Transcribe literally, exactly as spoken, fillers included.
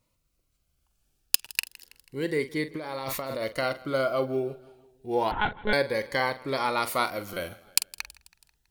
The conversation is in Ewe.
wuiɖekɛ kple alafa ɖeka kple ewo wɔ akpe ɖeka kple alafa eve.